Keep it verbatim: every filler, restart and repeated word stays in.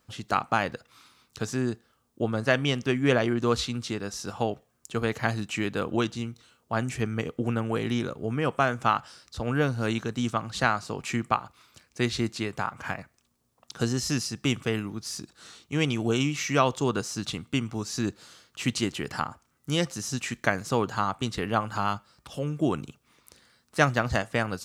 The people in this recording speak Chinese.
去打败的。可是我们在面对越来越多心结的时候，就会开始觉得我已经完全没无能为力了，我没有办法从任何一个地方下手去把这些结打开。可是事实并非如此，因为你唯一需要做的事情并不是去解决它，你也只是去感受它，并且让它通过你。这样讲起来非常的